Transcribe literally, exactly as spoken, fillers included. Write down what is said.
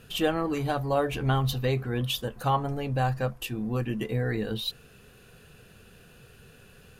generally have large amounts of acreage that commonly back up to wooded areas.